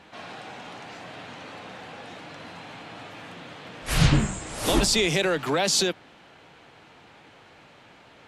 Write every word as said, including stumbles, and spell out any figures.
Love to see a hitter aggressive.